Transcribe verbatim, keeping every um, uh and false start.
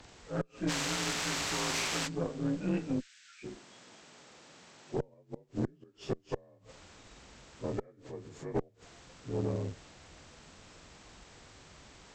Well, I love music since uh, my daddy played the fiddle. And, uh,